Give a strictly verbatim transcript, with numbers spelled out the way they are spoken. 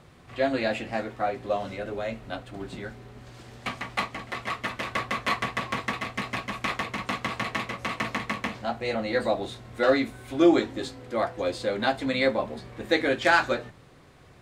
Generally I should have it probably blowing the other way, not towards here. Not bad on the air bubbles. Very fluid, this dark was, so not too many air bubbles. The thicker the chocolate,